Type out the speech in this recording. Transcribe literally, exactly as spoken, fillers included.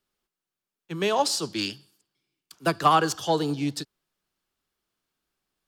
It may also be that God is calling you to